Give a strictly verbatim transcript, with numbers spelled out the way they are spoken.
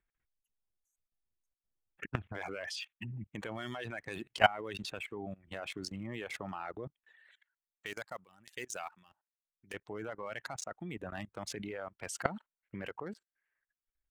Verdade. Então vamos imaginar que a gen que a água a gente achou um riachozinho e achou uma água, fez a cabana e fez arma. Depois agora é caçar comida, né, então seria pescar? Primeira coisa?